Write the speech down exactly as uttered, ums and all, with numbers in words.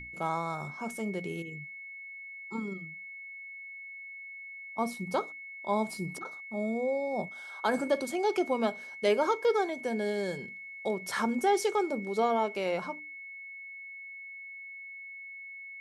가 학생들이 음. 아, 진짜? 아, 진짜? 어. 아니, 근데 또 생각해보면 내가 학교 다닐 때는 어, 잠잘 시간도 모자라게